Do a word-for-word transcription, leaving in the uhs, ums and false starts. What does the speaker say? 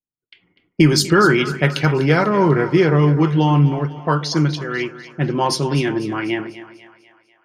He was buried at Caballero Rivera Woodlawn North Park Cemetery and Mausoleum in Miami.